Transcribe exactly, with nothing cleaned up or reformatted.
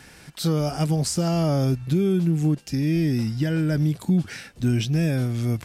Avant ça, deux nouveautés. Yalla Miku de Genève